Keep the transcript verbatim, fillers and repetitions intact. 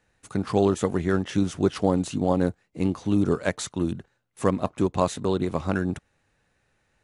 controllers over here and choose which ones you want to include or exclude from up to a possibility of one hundred twenty.